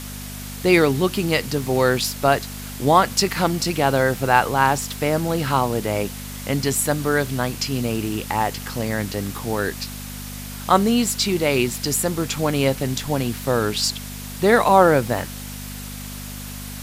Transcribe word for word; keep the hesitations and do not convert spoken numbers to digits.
They are looking at divorce, but want to come together for that last family holiday in December of nineteen eighty at Clarendon Court. On these two days, December twentieth and twenty-first, there are events.